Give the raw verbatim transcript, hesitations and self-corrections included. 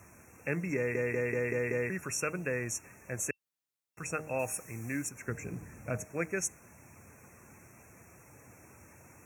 N B A free for seven days and save percent off a new subscription. That's Blinkist.